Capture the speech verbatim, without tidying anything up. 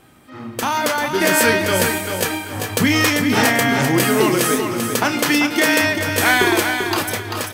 All right, this is signal. We in here. Who you rolling with? And P K.